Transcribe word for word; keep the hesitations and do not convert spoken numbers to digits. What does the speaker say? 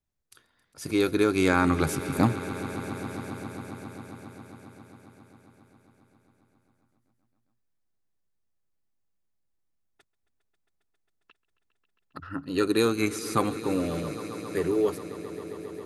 Así que yo creo que ya no clasificamos. Ajá, yo creo que somos como Perú,